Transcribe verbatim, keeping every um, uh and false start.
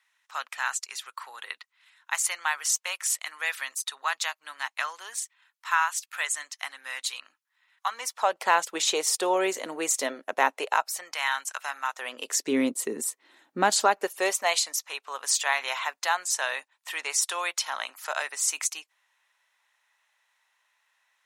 podcast is recorded. I send my respects and reverence to Whadjuk Noongar elders, past, present and emerging. On this podcast we share stories and wisdom about the ups and downs of our mothering experiences, much like the First Nations people of Australia have done so through their storytelling for over sixty